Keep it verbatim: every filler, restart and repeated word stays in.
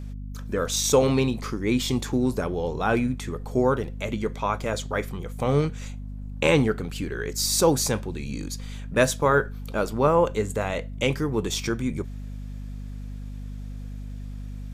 There are so many creation tools that will allow you to record and edit your podcast right from your phone and your computer. It's so simple to use. Best part as well is that Anchor will distribute your